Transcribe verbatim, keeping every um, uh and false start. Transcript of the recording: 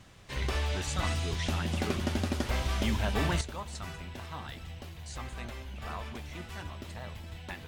The sun will shine through. You have always got something to hide, something about which you cannot tell, and